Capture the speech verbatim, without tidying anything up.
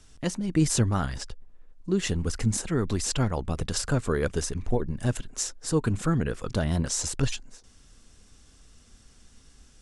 As may be surmised, Lucian was considerably startled by the discovery of this important evidence, so confirmative of Diana's suspicions.